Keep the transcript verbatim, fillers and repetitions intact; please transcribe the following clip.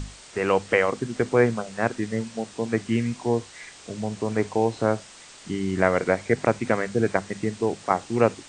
de lo peor que tú te puedes imaginar. Tiene un montón de químicos, un montón de cosas, y la verdad es que prácticamente le estás metiendo basura a tu